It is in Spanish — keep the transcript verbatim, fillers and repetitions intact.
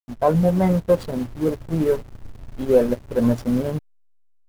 En tal momento sentí el frío y el estremecimiento